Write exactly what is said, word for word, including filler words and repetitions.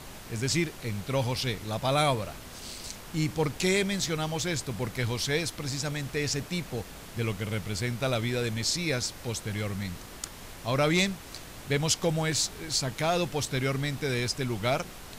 Es decir, entró José, la palabra. ¿Y por qué mencionamos esto? Porque José es precisamente ese tipo de lo que representa la vida de Mesías posteriormente. Ahora bien, vemos cómo es sacado posteriormente de este lugar